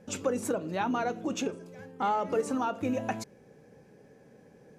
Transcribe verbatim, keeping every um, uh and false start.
कुछ परिश्रम या हमारा कुछ परिश्रम आपके लिए अच्छा